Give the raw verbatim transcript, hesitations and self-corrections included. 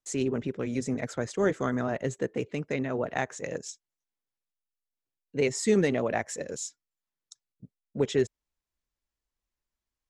see when people are using the X Y story formula is that they think they know what X is. They assume they know what X is, which is